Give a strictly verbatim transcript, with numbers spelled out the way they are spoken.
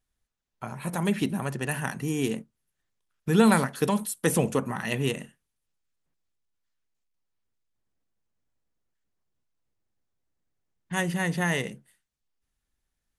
อ่าถ้าจำไม่ผิดนะมันจะเป็นทหารที่ในเรื่องหลักๆคือต้องไปส่งจดหมายอะพี่ใช่ใช่ใช่